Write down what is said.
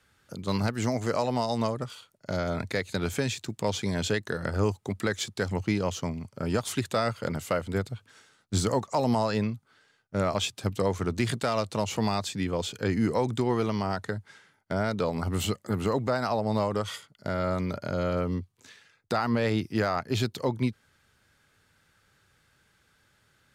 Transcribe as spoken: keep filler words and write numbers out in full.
Dan heb je ze ongeveer allemaal al nodig. Uh, dan kijk je naar defensietoepassingen en zeker heel complexe technologie als zo'n uh, jachtvliegtuig en F vijfendertig. Dus er ook allemaal in. Uh, als je het hebt over de digitale transformatie die we als E U ook door willen maken, uh, dan hebben ze, hebben ze ook bijna allemaal nodig. En uh, daarmee ja, is het ook niet